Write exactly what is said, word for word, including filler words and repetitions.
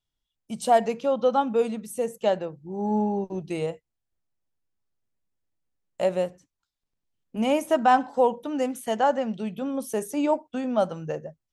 İçerideki odadan böyle bir ses geldi. Huu diye. Evet. Neyse ben korktum dedim. Seda dedim duydun mu sesi? Yok duymadım dedi.